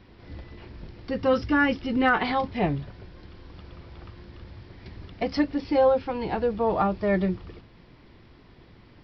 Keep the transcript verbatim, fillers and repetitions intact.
that those guys did not help him. It took the sailor from the other boat out there to